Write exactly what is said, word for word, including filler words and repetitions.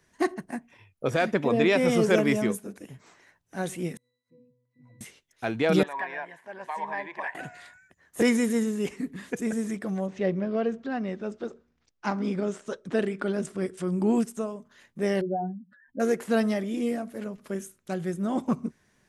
O sea, te pondrías a su servicio. Así es. Al diablo de la humanidad. Vamos a vivir. Sí, sí, sí, sí, sí. Sí, sí, sí, como si hay mejores planetas, pues, amigos terrícolas, fue, fue un gusto, de verdad. Los extrañaría, pero pues tal vez no.